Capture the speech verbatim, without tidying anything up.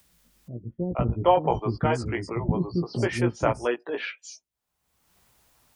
At the top of the skyscraper was a suspicious satellite dish.